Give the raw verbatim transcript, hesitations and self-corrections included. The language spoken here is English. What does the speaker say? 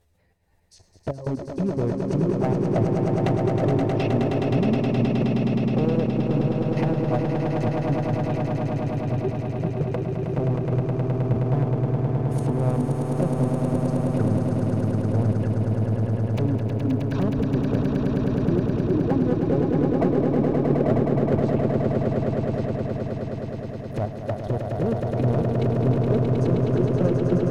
Spelled either D I F O G